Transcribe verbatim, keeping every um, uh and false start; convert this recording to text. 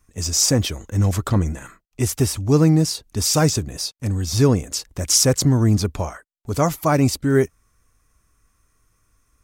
is essential in overcoming them. It's this willingness, decisiveness, and resilience that sets Marines apart. With our fighting spirit,